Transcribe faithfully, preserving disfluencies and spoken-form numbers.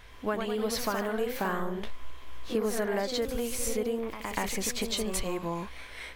When he was finally found, he was allegedly sitting at his kitchen table,